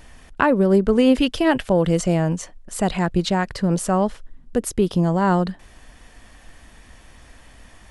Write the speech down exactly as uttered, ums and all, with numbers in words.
"I really believe he can't fold his hands," said Happy Jack to himself, but speaking aloud.